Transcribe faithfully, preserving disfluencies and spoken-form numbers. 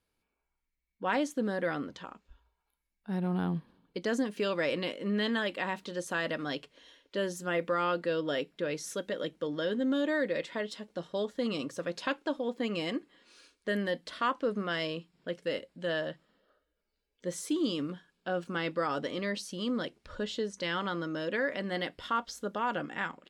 Why is the motor on the top? I don't know. It doesn't feel right. And, it, and then, like, I have to decide, I'm like, does my bra go, like, do I slip it, like, below the motor, or do I try to tuck the whole thing in? So if I tuck the whole thing in, then the top of my, like, the the the seam of my bra, the inner seam, like, pushes down on the motor, and then it pops the bottom out.